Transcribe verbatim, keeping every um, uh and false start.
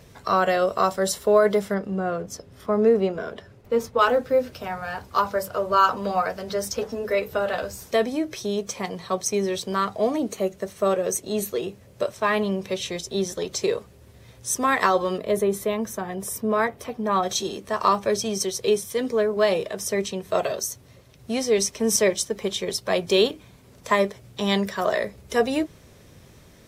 Auto offers four different modes for movie mode. This waterproof camera offers a lot more than just taking great photos. W P ten helps users not only take the photos easily, but finding pictures easily too. Smart Album is a Samsung smart technology that offers users a simpler way of searching photos. Users can search the pictures by date, type, and color. W